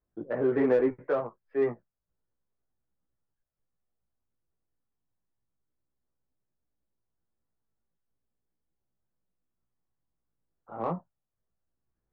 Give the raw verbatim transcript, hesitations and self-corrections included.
El dinerito, sí. Ajá.